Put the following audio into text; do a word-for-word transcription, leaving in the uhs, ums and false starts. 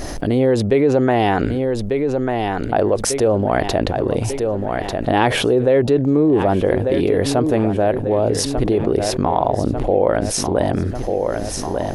An ear as big as a man. An ear as big as a man. I looked still more attentively. Still more attentively. And actually there did move under the ear something that was pitiably small and poor and slim. Poor and slim.